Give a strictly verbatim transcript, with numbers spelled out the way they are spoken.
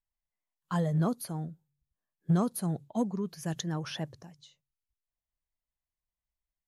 Ale nocą, nocą ogród zaczynał szeptać.